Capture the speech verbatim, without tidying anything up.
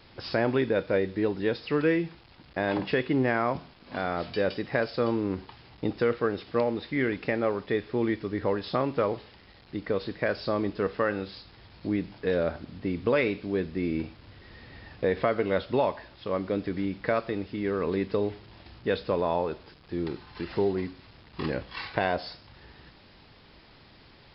assembly that I built yesterday. I'm checking now uh, that it has some interference problems here. It cannot rotate fully to the horizontal because it has some interference with uh, the blade with the uh, fiberglass block. So I'm going to be cutting here a little just to allow it to, to fully, you know, pass